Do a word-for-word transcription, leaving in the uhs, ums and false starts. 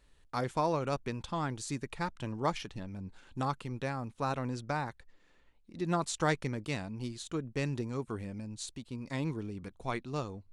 I followed up in time to see the captain rush at him and knock him down flat on his back. He did not strike him again. He stood bending over him and speaking angrily but quite low.